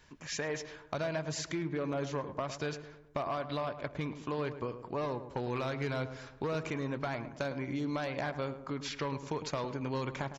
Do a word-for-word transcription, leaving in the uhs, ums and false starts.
says, I don't have a Scooby on those Rockbusters, but I'd like a Pink Floyd book. Well, Paula, you know, working in a bank, don't you, you may have a good strong foothold in the world of capital.